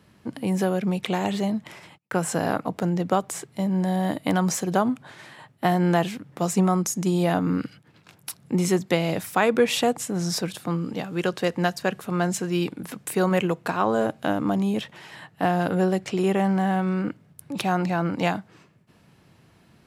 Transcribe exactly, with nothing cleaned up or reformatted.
Eens dat we ermee klaar zijn. Ik was uh, op een debat in, uh, in Amsterdam. En daar was iemand die, um, die zit bij FiberChat. Dat is een soort van ja, wereldwijd netwerk van mensen die op veel meer lokale uh, manier uh, willen kleren um, gaan, gaan ja,